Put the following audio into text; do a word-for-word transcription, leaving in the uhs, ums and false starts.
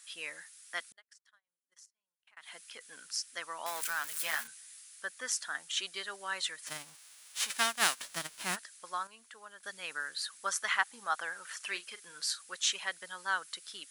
here that next time this same cat had kittens, they were all drowned again. But this time she did a wiser thing. She found out that a cat belonging to one of the neighbors was the happy mother of three kittens which she had been allowed to keep.